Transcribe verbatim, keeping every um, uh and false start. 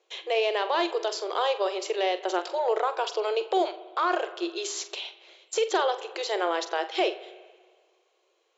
Ne ei enää vaikuta sun aivoihin silleen, että sä oot hullun rakastunut, niin pum, arki iskee. Sit sä alatkin kyseenalaistaa, että hei,